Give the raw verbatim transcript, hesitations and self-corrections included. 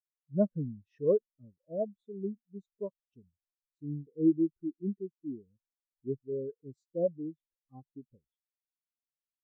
Nothing short of absolute destruction seemed able to interfere with their established occupation.